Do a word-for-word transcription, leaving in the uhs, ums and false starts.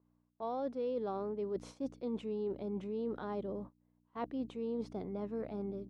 All day long they would sit and dream and dream idle, happy dreams that never ended.